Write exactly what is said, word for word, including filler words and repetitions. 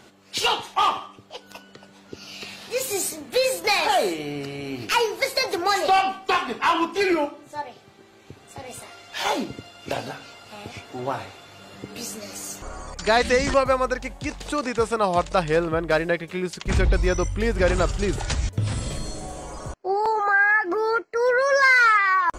Shut up! This is business. Hey! I invested the money. Stop talking! I will kill you. Sorry. Sorry, sir. Hey! Dada. Eh? Why? Business. Guys, এইভাবে আমাদেরকে কিচ্ছু দিতেছে না। What the hell, man? গাড়ি না একটা কিছু কিছু একটা দিয়ে দাও প্লিজ, গাড়ি না প্লিজ। ও মা গো টুরুলা।